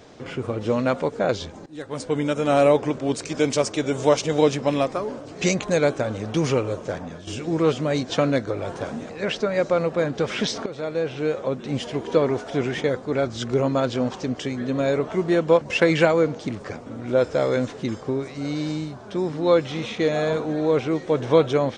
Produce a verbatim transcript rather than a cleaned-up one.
Przychodzą na pokazy. Jak pan wspomina ten aeroklub łódzki, ten czas, kiedy właśnie w Łodzi pan latał? Piękne latanie, dużo latania, urozmaiconego latania. Zresztą ja panu powiem, to wszystko zależy od instruktorów, którzy się akurat zgromadzą w tym czy innym aeroklubie, bo przejrzałem kilka, latałem w kilku i tu w Łodzi się ułożył pod wodzą